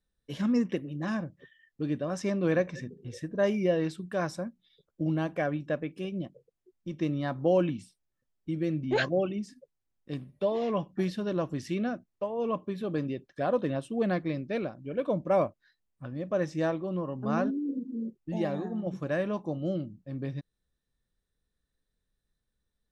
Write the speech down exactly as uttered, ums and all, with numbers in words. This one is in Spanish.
Déjame determinar. Lo que estaba haciendo era que se, él se traía de su casa una cabita pequeña y tenía bolis y vendía bolis en todos los pisos de la oficina, todos los pisos vendía. Claro, tenía su buena clientela. Yo le compraba. A mí me parecía algo normal Mm, y algo como ya. fuera de lo común, en vez de